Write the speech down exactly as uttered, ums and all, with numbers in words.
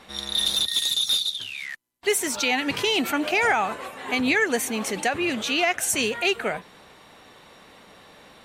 This is Janet McKean from Caro, and you're listening to W G X C Acra.